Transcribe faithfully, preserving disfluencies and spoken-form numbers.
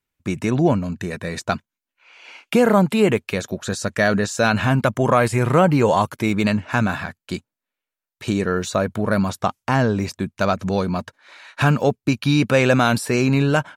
piti luonnontieteistä. Kerran tiedekeskuksessa käydessään häntä puraisi radioaktiivinen hämähäkki. Peter sai puremasta ällistyttävät voimat. Hän oppi kiipeilemään seinillä,